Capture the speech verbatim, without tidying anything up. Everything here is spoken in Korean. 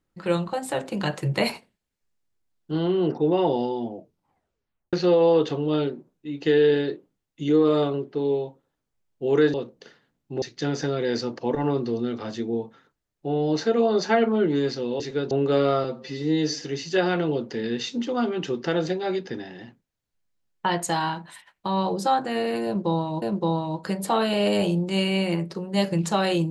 그런 컨설팅 같은데? 음, 고마워. 그래서 정말 이게 이왕 또 오래 뭐 직장 생활에서 벌어놓은 돈을 가지고 어, 새로운 삶을 위해서 지금 뭔가 비즈니스를 시작하는 건데 신중하면 좋다는 생각이 드네. 맞아. 어, 우선은 뭐, 뭐, 근처에 있는, 동네 근처에